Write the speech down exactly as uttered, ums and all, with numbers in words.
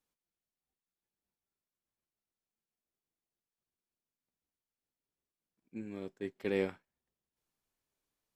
No te creo.